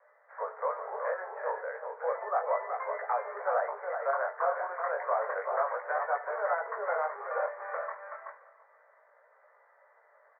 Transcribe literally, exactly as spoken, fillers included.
Controlul Head and Shoulders, formula cosmetic ajută la echilibrarea corpului pentru a-l răsura mătreasa până la sută la sută.